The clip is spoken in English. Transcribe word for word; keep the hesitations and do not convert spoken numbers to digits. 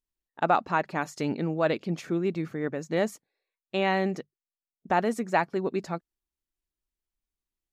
about podcasting and what it can truly do for your business. And that is exactly what we talked